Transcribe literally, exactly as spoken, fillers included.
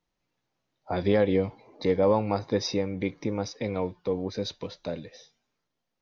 A diario, llegaban más de cien víctimas en autobuses postales.